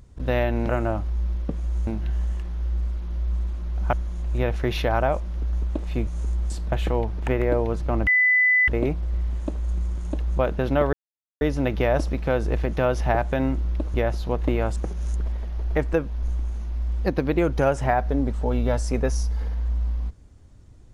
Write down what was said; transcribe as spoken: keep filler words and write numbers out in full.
then, I don't know, you get a free shout out if you special video was going to be. But there's no reason to guess, because if it does happen, guess what the uh, if the if the video does happen before you guys see this,